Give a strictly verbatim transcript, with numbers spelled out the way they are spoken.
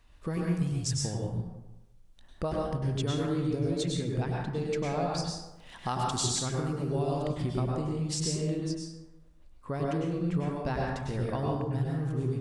Great things fall. But the majority of those who go back to their tribes, after struggling a while to keep up their new standards, gradually drop back to their old manner of living.